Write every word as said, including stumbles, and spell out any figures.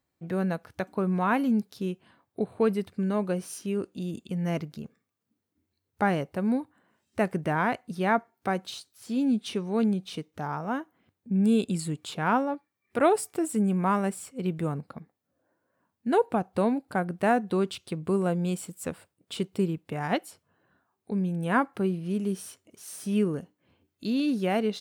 Ребенок такой маленький, уходит много сил и энергии. Поэтому тогда я почти ничего не читала, не изучала, просто занималась ребенком. Но потом, когда дочке было месяцев четыре-пять, у меня появились силы, и я решила